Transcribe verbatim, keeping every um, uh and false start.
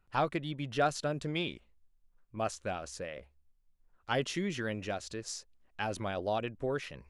How could ye be just unto me? Must thou say, I choose your injustice as my allotted portion.